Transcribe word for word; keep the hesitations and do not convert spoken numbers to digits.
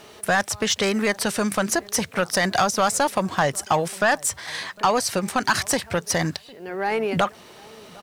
Wärts bestehen wir zu fünfundsiebzig Prozent aus Wasser, vom Hals aufwärts aus fünfundachtzig Prozent.